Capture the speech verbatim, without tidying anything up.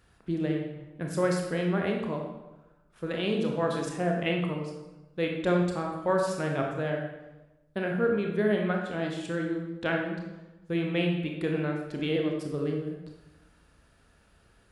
be lame, and so I sprained my ankle. For the angel horses have ankles. They don't talk horse slang up there. And it hurt me very much, I assure you, Diamond, though you mayn't be good enough to be able to believe it.